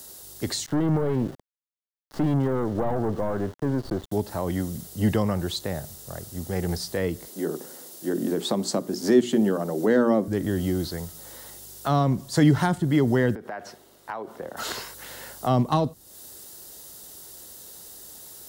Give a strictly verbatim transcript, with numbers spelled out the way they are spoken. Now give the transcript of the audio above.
extremely senior, well-regarded physicists will tell you, you don't understand, right? You've made a mistake. You're, you're, there's some supposition you're unaware of that you're using. Um, so you have to be aware that that's out there. um, I'll